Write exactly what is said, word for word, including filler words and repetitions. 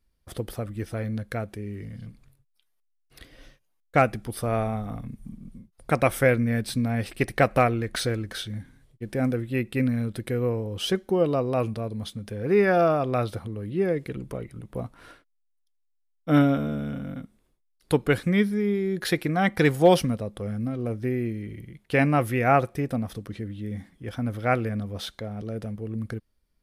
αυτό που θα βγει θα είναι κάτι, κάτι που θα καταφέρνει έτσι να έχει και την κατάλληλη εξέλιξη. Γιατί αν δεν βγει εκείνη το καιρό sequel, αλλάζουν τα άτομα στην εταιρεία, αλλάζει τεχνολογία κλπ. κλπ. Ε, το παιχνίδι ξεκινάει ακριβώς μετά το ένα, δηλαδή και ένα βι αρ, τι ήταν αυτό που είχε βγει. Είχαν βγάλει ένα βασικά, αλλά ήταν πολύ μικρή